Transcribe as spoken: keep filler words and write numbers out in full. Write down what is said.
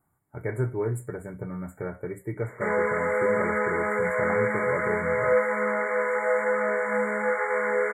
Aquests atuells presenten unes característiques que els diferencien de les produccions ceràmiques d'altres museus.